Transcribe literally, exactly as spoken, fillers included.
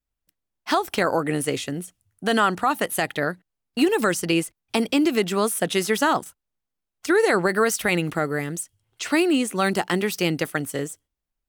healthcare organizations, the nonprofit sector, universities, and individuals such as yourself. Through their rigorous training programs, trainees learn to understand differences,